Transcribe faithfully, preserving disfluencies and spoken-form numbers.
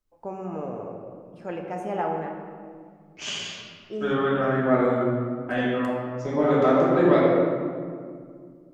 como, híjole, casi a la una. Pero Y bueno, igual, ahí no se guardó tanto, pero igual.